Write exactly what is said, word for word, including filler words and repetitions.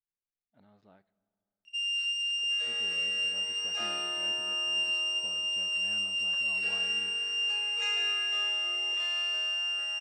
And I was like, it's super weird, but I just fucking made a joke of it because we just thought he'd joke around. I was like, oh, why are you?